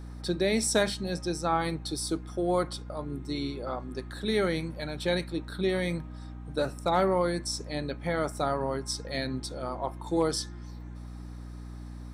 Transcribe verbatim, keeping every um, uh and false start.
Today's session is designed to support um, the, um, the clearing, energetically clearing the thyroids and the parathyroids, and uh, of course